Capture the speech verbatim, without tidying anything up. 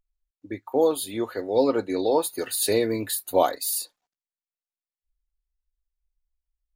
Because you have already lost your savings twice.